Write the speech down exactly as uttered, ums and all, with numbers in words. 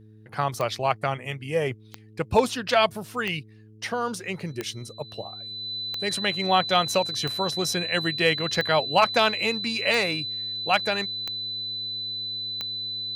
com slash lockdown N B A to post your job for free. Terms and conditions apply. Thanks for making Locked On Celtics your first listen every day. Go check out Locked On N B A. Locked On N B A.